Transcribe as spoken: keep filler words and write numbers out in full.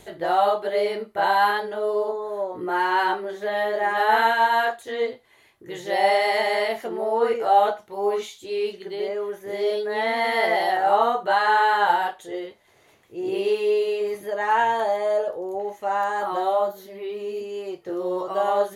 W dobrym Panu mamże raczy, grzech mój odpuści, gdy łzy me obaczy. Izrael ufa do drzwi, tu do